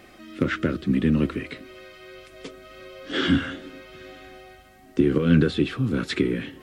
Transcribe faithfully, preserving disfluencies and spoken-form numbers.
versperrte mir den Rückweg. Die wollen, dass ich vorwärts gehe.